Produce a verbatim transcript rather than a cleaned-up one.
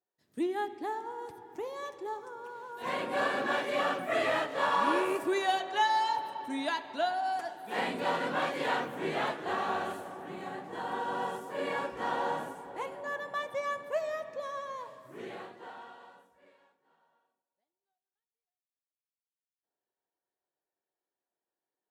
Free at last, free at last. Thank God Almighty, I'm free at last. Free at last, free at last. Thank God Almighty, I'm free at last. Free at last, free at last. Thank God Almighty, I'm free at last. Free at last.